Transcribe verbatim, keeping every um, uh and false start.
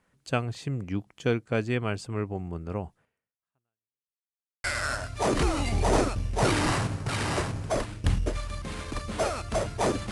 장 십육 절까지의 말씀을 본문으로